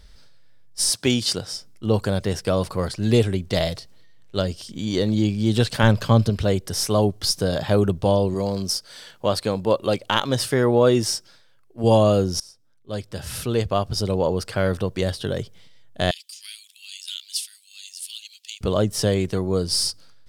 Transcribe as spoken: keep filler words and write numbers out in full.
speechless looking at this golf course, literally dead. Like, and you, you just can't contemplate the slopes, the how the ball runs, what's going. But like atmosphere wise, was like the flip opposite of what was carved up yesterday. Uh, crowd wise, atmosphere wise, volume of people. I'd say there was